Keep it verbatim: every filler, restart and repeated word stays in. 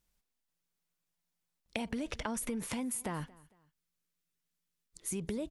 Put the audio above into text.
Er blickt aus dem Fenster. Sie blickt